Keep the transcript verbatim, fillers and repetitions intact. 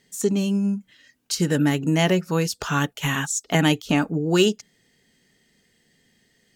listening to the Magnetic Voice podcast, and I can't wait